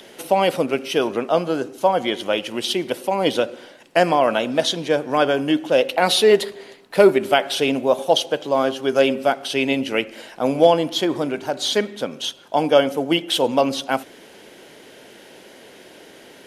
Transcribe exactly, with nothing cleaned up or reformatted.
five hundred children under five years of age received a Pfizer mRNA messenger ribonucleic acid COVID vaccine were hospitalised with a vaccine injury, and one in two hundred had symptoms ongoing for weeks or months after.